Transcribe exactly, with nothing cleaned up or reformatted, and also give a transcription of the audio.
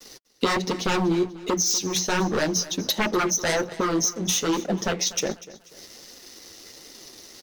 gave the candy its resemblance to tablet-style pills in shape and texture.